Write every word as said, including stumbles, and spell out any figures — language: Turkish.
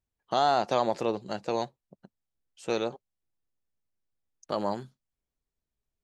Ha tamam hatırladım. Ha, tamam. Söyle. Tamam.